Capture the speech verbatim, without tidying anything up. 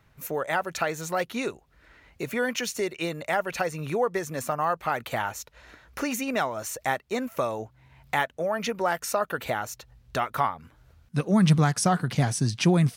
for advertisers like you. If you're interested in advertising your business on our podcast, please email us at info at orange and black soccer cast dot com. The Orange and Black Soccer Cast is joined